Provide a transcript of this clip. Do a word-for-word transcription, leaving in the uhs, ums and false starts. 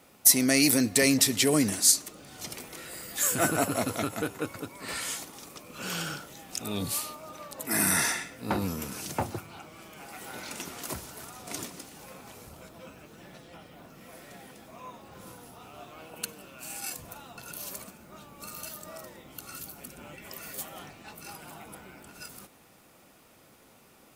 He may even deign to join us. mm. Mm.